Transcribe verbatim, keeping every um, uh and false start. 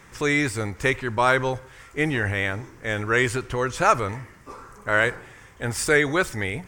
please, and take your Bible in your hand and raise it towards heaven, all right, and say with me,